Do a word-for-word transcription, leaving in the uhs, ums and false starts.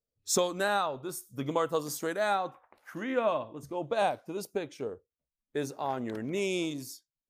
So now this the Gemara tells us straight out, Kriya, let's go back to this picture, is on your knees.